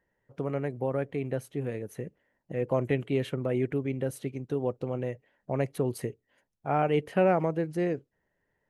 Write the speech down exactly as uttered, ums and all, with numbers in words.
বর্তমানে অনেক বড় একটা ইন্ডাস্ট্রি হয়ে গেছে। কন্টেন্ট ক্রিয়েশন বা ইউটিউব ইন্ডাস্ট্রি কিন্তু বর্তমানে অনেক চলছে। আর এছাড়া আমাদের যে